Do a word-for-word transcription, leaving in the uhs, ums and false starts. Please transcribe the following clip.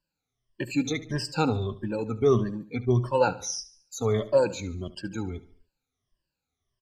If you dig this tunnel below the building, it will collapse, so I urge you not to do it.